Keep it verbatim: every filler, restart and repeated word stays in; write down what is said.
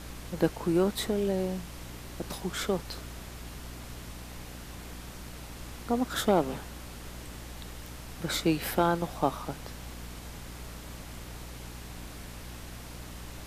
הדקויות של התחושות. גם עכשיו, בשאיפה הנוכחת.